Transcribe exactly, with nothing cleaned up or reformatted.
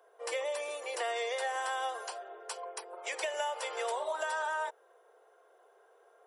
You can love me your whole life.